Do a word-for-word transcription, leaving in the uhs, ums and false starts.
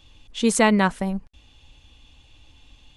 She said nothing.